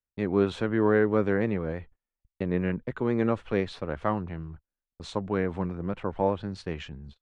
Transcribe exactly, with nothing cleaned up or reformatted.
It was February weather anyway, and in an echoing enough place that I found him, the subway of one of the metropolitan stations.